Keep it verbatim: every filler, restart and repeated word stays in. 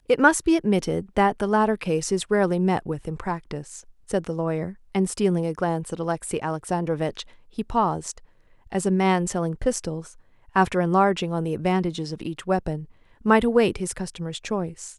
"It must be admitted that the latter case is rarely met with in practice," said the lawyer, and stealing a glance at Alexey Alexandrovitch, he paused, as a man selling pistols, after enlarging on the advantages of each weapon, might await his customer's choice.